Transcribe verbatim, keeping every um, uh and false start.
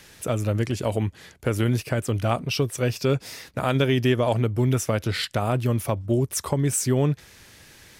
Also dann wirklich auch um Persönlichkeits- und Datenschutzrechte. Eine andere Idee war auch eine bundesweite Stadionverbotskommission.